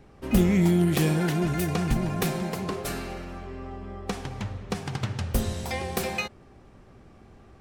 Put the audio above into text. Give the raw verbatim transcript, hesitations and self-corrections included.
女人。